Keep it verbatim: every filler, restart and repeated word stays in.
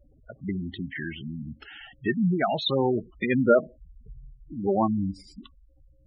being teachers. And didn't he also end up going